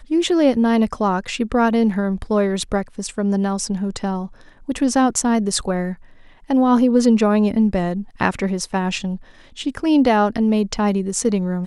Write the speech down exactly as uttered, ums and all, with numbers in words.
Usually at nine o'clock, she brought in her employer's breakfast from the Nelson Hotel, which was outside the square, and while he was enjoying it in bed, after his fashion, she cleaned out and made tidy the sitting room.